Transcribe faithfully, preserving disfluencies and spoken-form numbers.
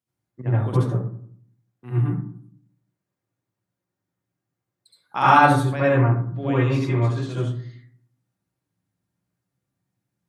Mira, justo. Ujú. Ah, los Spider-Man, buenísimos esos.